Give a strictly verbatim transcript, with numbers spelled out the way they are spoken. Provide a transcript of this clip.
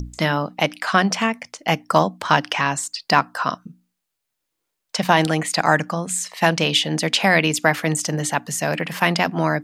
know at contact at gulp podcast dot com. To find links to articles, foundations, or charities referenced in this episode, or to find out more